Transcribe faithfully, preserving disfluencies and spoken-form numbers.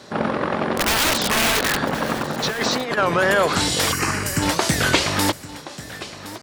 J C on the hill.